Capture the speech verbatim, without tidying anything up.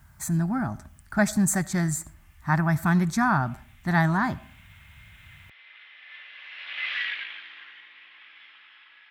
is in the world. Questions such as, how do I find a job that I like?